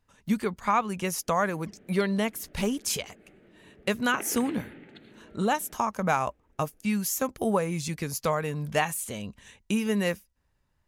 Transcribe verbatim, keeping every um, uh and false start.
you could probably get started with your next paycheck, if not sooner. Let's talk about a few simple ways you can start investing, even if